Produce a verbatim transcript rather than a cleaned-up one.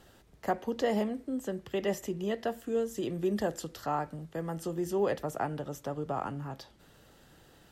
Kaputte Hemden sind prädestiniert dafür, sie im Winter zu tragen, wenn man sowieso etwas anderes darüber anhat.